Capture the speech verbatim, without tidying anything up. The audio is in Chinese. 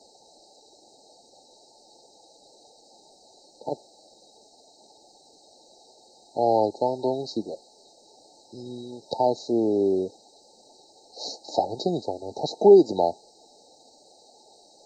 它哦，装东西的，嗯，它是房间里装东西，它是柜子吗？